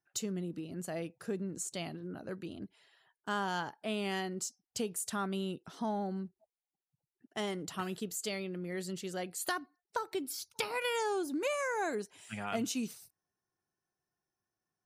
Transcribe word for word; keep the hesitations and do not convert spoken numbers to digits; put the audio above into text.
too many beans. I couldn't stand another bean. Uh, and takes Tommy home, and Tommy keeps staring into mirrors, and she's like, stop fucking staring at those mirrors. Oh my God. And she th-